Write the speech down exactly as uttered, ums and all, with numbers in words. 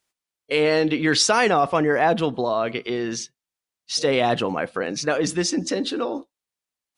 And your sign off on your Agile blog is stay agile, my friends. Now, is this intentional?